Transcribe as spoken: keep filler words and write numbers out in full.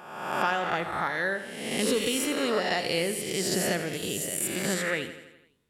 filed by prior. And so basically what that is, is just never the case. Because right